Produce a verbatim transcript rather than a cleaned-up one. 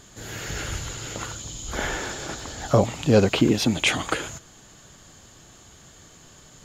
Oh, the other key is in the trunk.